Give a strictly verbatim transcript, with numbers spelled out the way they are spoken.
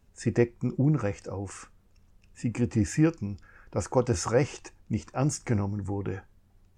Sie deckten Unrecht auf. Sie kritisierten, dass Gottes Recht nicht ernst genommen wurde.